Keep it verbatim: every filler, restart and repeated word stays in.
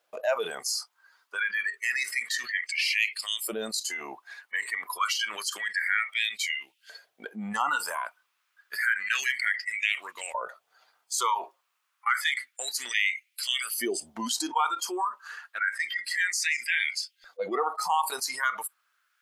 evidence that it did anything to him to shake confidence, to make him question what's going to happen, to none of that. It had no impact in that regard. So I think ultimately Conor feels boosted by the tour, and I think you can say that. Like whatever confidence he had before